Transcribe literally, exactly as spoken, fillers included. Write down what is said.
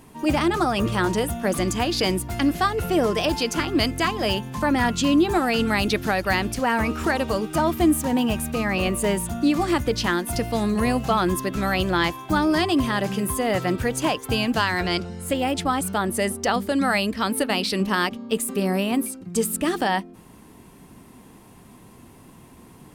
With animal encounters, presentations and fun-filled edutainment daily. From our Junior Marine Ranger program to our incredible dolphin swimming experiences, you will have the chance to form real bonds with marine life while learning how to conserve and protect the environment. C H Y sponsors Dolphin Marine Conservation Park. Experience, discover,